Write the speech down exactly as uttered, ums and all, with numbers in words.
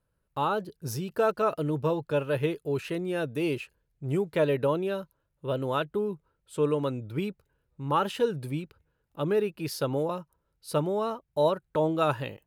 आज ज़ीका का अनुभव कर रहे ओशनिया देश न्यू कैलेडोनिया, वनुआटू, सोलोमन द्वीप, मार्शल द्वीप, अमेरिकी समोआ, समोआ और टोंगा हैं।